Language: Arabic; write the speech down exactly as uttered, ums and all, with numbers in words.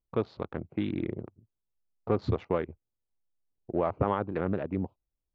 قصة، كان في قصة شوية. وأفلام عادل إمام القديمة